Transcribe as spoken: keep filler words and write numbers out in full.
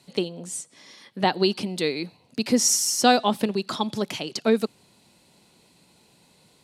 things that we can do, because so often we complicate, over